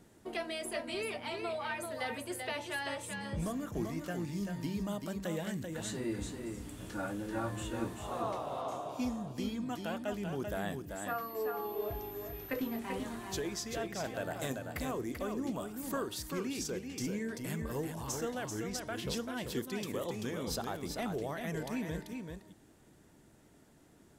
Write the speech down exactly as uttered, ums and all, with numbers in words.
Kami sa Dear M O R Celebrity Specials. Mga kulitang hindi mapantayan. Kasi, nag-aalala ako sa'yo. Hindi makakalimutan. So, pati na tayo. Tracy Alcantara and Caudy Oyuma. First kilig sa Dear M O R Celebrity Special. July fifteenth, twelve noon sa ating M O R Entertainment